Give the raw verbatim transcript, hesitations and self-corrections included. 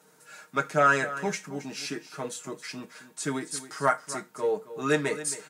Mackay pushed wooden ship construction to its practical limits,